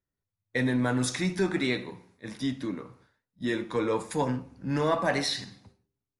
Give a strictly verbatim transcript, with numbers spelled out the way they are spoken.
En el manuscrito griego, el título y el colofón no aparecen.